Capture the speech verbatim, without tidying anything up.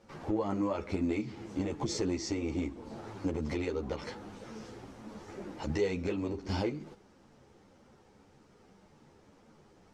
kuwa aanu arkaynay inay ku salaysan yihiin nabadgelyada dalka haddii ay galmudug tahay